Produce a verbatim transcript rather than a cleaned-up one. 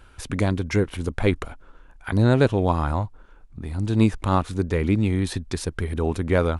This began to drip through the paper, and in a little while the underneath part of the Daily News had disappeared altogether.